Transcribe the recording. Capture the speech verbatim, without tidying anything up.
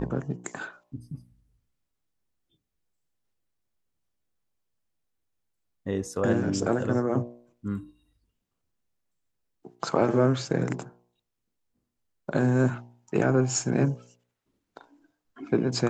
يبقى عليك. ايه السؤال؟ أسألك أنا بقى مم. سؤال بقى مش سهل ده. آه، إيه عدد السنين في الإنسان؟